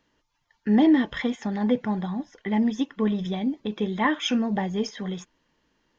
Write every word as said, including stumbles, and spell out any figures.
Même après son indépendance, la musique bolivienne était largement basée sur les styles.